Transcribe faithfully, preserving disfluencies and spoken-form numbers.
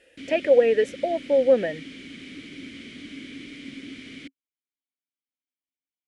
Take away this awful woman.